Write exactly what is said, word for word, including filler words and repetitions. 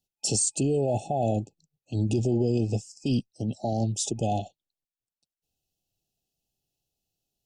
to steal a hog and give away the feet in alms to God.